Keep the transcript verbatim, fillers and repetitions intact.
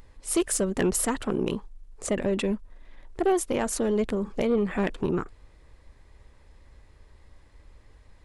"Six of them sat on me," said Ojo, "but as they are so little, they didn't hurt me much."